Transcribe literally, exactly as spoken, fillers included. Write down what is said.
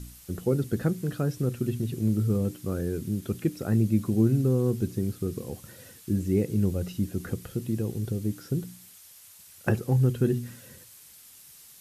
Im Freundesbekanntenkreis natürlich nicht ungehört, weil, hm, dort gibt's einige Gründer beziehungsweise auch sehr innovative Köpfe, die da unterwegs sind. Als auch natürlich